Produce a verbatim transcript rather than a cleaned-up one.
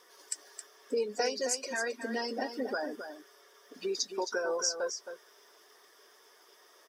The invaders carried the name everywhere. The beautiful girl spoke.